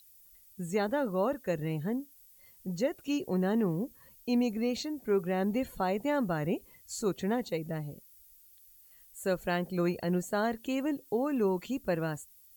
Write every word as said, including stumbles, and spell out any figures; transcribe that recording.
ਜ਼ਿਆਦਾ ਗੌਰ ਕਰ ਰਹੇ ਹਨ, ਜਦ ਕਿ ਉਹਨਾਂ ਨੂੰ ਇਮੀਗ੍ਰੇਸ਼ਨ ਪ੍ਰੋਗਰਾਮ ਦੇ ਫਾਇਦਿਆਂ ਬਾਰੇ ਸੋਚਣਾ ਚਾਹੀਦਾ ਹੈ। ਸਰ ਫਰੈਂਕ ਲੋਈ ਅਨੁਸਾਰ ਕੇਵਲ ਉਹ ਲੋਕ ਹੀ ਪ੍ਰਵਾਸ